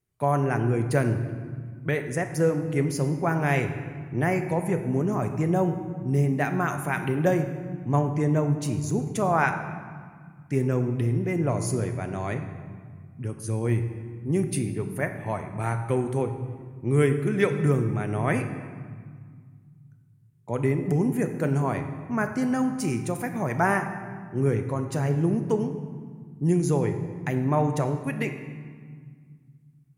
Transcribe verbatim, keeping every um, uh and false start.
Con là người trần, bện dép rơm kiếm sống qua ngày, nay có việc muốn hỏi tiên ông nên đã mạo phạm đến đây, mong tiên ông chỉ giúp cho ạ. Tiên ông đến bên lò sưởi và nói: Được rồi, nhưng chỉ được phép hỏi ba câu thôi, người cứ liệu đường mà nói. Có đến bốn việc cần hỏi mà tiên ông chỉ cho phép hỏi ba. Người con trai lúng túng, nhưng rồi anh mau chóng quyết định.